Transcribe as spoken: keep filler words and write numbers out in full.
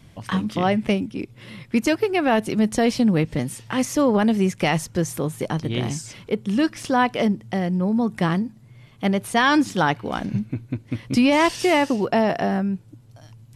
Oh, I'm you. fine, thank you. We're talking about imitation weapons. I saw one of these gas pistols the other yes. day. It looks like an, a normal gun, and it sounds like one. Do you have to have uh, um,